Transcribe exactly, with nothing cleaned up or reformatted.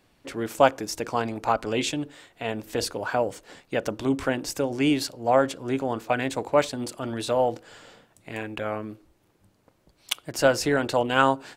to reflect its declining population and fiscal health. Yet the blueprint still leaves large legal and financial questions unresolved. And um, it says here, until now,